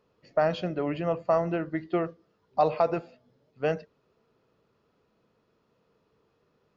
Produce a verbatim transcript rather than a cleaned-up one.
Expansion, the original founder, Victor Alhadeff, went